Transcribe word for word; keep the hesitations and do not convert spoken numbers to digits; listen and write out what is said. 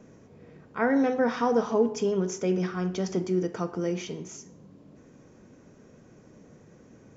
I remember how the whole team would stay behind just to do the calculations.